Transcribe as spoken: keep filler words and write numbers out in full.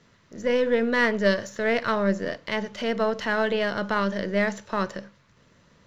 They remained three hours at table telling about their sport.